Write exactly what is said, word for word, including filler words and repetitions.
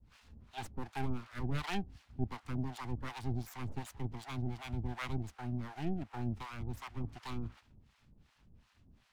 es porten el barri i per tant doncs adequar les distàncies que el personal de les bandes del barri es poden gaudir i poden agafar pràcticament